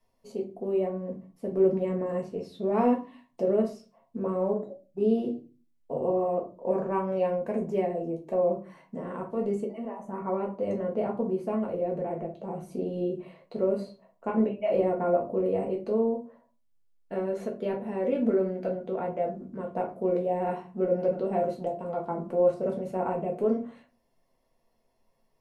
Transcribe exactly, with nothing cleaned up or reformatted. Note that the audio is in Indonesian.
Siku yang sebelumnya mahasiswa terus mau di orang yang kerja gitu. Nah, aku di sini rasa khawatir nanti aku bisa nggak ya beradaptasi. Terus kan beda ya kalau kuliah itu eh, setiap hari belum tentu ada mata kuliah, belum tentu harus datang ke kampus. Terus misal ada pun